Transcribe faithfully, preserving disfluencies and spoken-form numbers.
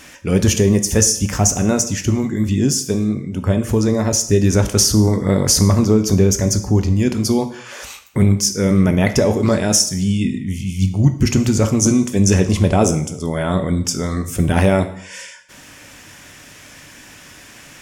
Leute stellen jetzt fest, wie krass anders die Stimmung irgendwie ist, wenn du keinen Vorsänger hast, der dir sagt, was du, äh, was du machen sollst und der das Ganze koordiniert und so. Und ähm, man merkt ja auch immer erst, wie, wie wie gut bestimmte Sachen sind, wenn sie halt nicht mehr da sind. So, ja. Und ähm, von daher